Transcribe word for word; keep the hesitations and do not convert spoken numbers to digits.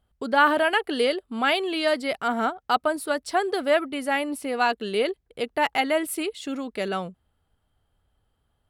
उदाहरणक लेल मानि लिअ जे अहाँ अपन स्वच्छन्द वेब डिजाइन सेवाक लेल एकटा एल एल सी शुरू कयलहुँ।